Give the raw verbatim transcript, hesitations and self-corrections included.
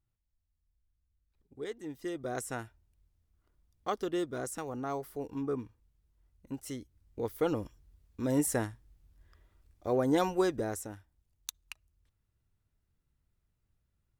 Wadi mfe ebaasa. Ɔtɔ do ebaasa wɔ n'awofo mba mu. Nti wɔfrɛ no Mensa. Ɔwɔ nyɛmboa ebaasa.